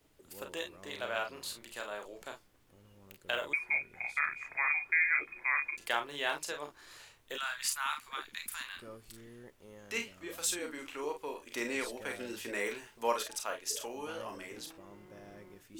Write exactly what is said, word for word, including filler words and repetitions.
For den del af verden, som vi kalder Europa, er der de gamle jerntæpper, eller er vi snart på vej væk fra hinanden? Det vi forsøger at blive klogere på i denne Europa-akademiet finale, hvor der skal trækkes tråde og males.